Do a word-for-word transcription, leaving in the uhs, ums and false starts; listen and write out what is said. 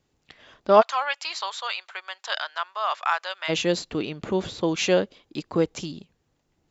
The authorities also implemented a number of other measures to improve social equity